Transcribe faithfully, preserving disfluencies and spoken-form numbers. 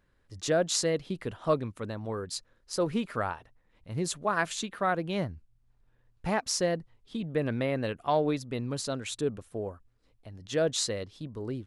The judge said he could hug him for them words, so he cried, and his wife, she cried again. Pap said he'd been a man that had always been misunderstood before, and the judge said he believed